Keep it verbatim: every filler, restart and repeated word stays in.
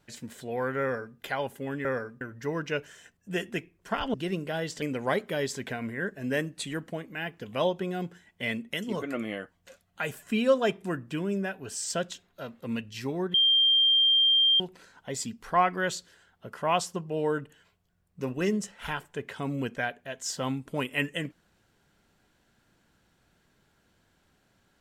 from Florida or California or, or Georgia. The the problem getting guys to the right guys to come here, and then to your point, Mac, developing them and and keeping look, them here. I feel like we're doing that with such a, a majority. I see progress across the board. The wins have to come with that at some point, and and.